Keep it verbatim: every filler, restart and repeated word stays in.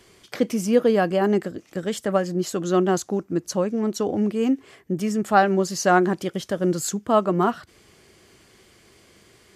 Ich kritisiere ja gerne Gerichte, weil sie nicht so besonders gut mit Zeugen und so umgehen. In diesem Fall muss ich sagen, hat die Richterin das super gemacht.